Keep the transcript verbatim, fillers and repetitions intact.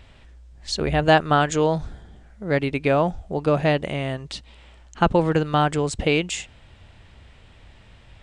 So we have that module ready to go. We'll go ahead and hop over to the modules page.